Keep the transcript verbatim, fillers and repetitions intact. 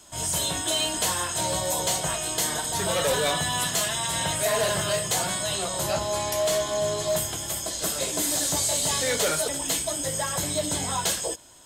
Chim có đủ không? Vẽ lên lên Tiêu